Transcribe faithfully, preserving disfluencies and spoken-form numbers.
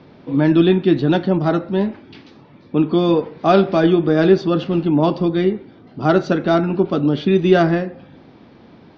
Mandolin के जनक हैं भारत में। उनको अल्प आयु बयालीस वर्ष में उनकी मौत हो गई। भारत सरकार ने उनको पद्मश्री दिया है।